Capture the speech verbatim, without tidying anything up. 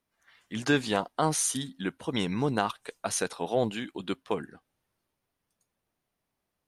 Il devient ainsi le premier monarque à s'être rendu aux deux pôles.